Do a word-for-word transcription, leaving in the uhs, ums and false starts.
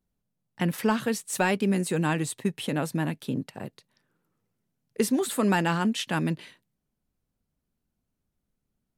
Ein flaches, zweidimensionales Püppchen aus meiner Kindheit. Es muss von meiner Hand stammen.